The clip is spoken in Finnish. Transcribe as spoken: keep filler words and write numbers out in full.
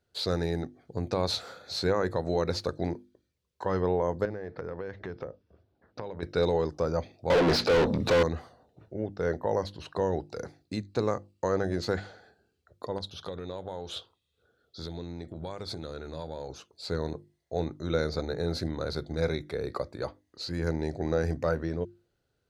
Tässä niin on taas se aika vuodesta, kun kaivellaan veneitä ja vehkeitä talviteloilta ja valmistaudutaan uuteen kalastuskauteen. Itsellä ainakin se kalastuskauden avaus, se semmoinen niin kuin varsinainen avaus, se on, on yleensä ne ensimmäiset merikeikat ja siihen niin kuin näihin päiviin on